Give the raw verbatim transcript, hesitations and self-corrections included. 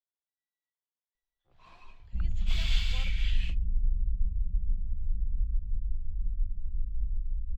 Крис Хемсворт.